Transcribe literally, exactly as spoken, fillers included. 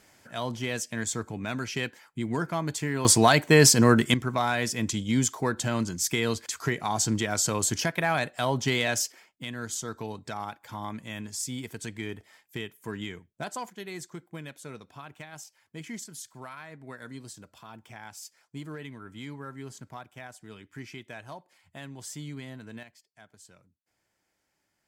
L G S Inner Circle membership. We work on materials like this in order to improvise and to use chord tones and scales to create awesome jazz solos. So check it out at L J S inner circle dot com and see if it's a good fit for you. That's all for today's quick win episode of the podcast. Make sure you subscribe wherever you listen to podcasts. Leave a rating or review wherever you listen to podcasts. We really appreciate that help. And we'll see you in the next episode.